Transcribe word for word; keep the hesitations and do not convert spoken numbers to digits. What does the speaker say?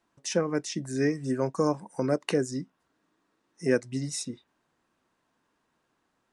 Tchervatchidze vivent encore en Abkhazie et à Tbilissi.